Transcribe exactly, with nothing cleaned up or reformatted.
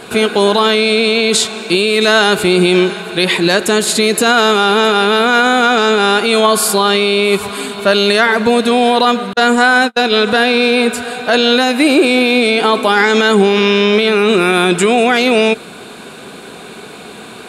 في قريش إيلافهم رحلة الشتاء والصيف فليعبدوا رب هذا البيت الذي أطعمهم من جوع